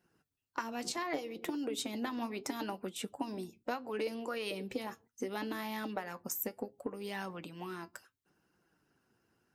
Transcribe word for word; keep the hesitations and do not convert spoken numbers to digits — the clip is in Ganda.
Abakyala ebitundu kyenda mu bitaano ku kikumi bagula engoye empya ze banaayambala ku Ssekukkulu ya buli mwaka.